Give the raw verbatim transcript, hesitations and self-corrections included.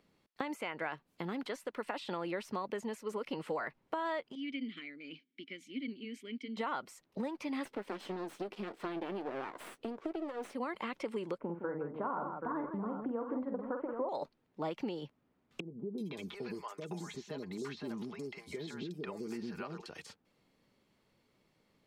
I'm Sandra, and I'm just the professional your small business was looking for. But you didn't hire me because you didn't use LinkedIn Jobs. LinkedIn has professionals you can't find anywhere else, including those who aren't actively looking for a new job, but might be open to the perfect role, like me. In a given month, In a given month over seventy percent of LinkedIn users don't visit other websites.